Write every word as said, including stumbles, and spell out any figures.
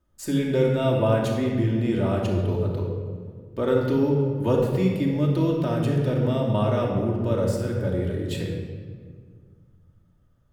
સિલિન્ડરના વાજબી બિલની રાહ જોતો હતો, પરંતુ વધતી કિંમતો તાજેતરમાં મારા મૂડ પર અસર કરી રહી છે.